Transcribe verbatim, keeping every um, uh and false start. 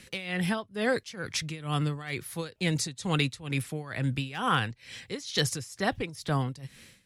and help their church get on the right foot into twenty twenty-four and beyond. It's just a stepping stone to